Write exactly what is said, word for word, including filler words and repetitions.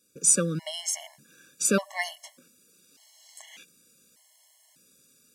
So amazing. So great.